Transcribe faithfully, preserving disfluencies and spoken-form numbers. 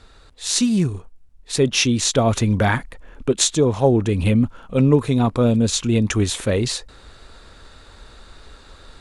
"See you," said she, starting back, but still holding him and looking up earnestly into his face.